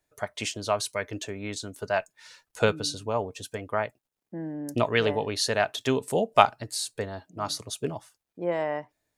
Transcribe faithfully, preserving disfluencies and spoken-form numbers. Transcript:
practitioners I've spoken to use them for that purpose mm. as well, which has been great. Mm, Not really yeah. what we set out to do it for, but it's been a nice little spin-off. Yeah,